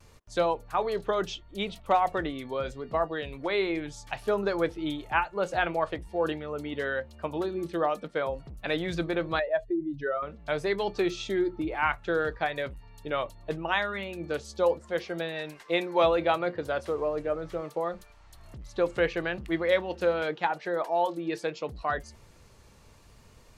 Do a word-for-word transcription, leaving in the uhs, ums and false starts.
So how we approached each property was with Barbarian Waves. I filmed it with the Atlas Anamorphic forty millimeter completely throughout the film, and I used a bit of my F P V drone. I was able to shoot the actor kind of, you know, admiring the stilt fisherman in Weligama, because that's what Weligama is known for, stilt fisherman. We were able to capture all the essential parts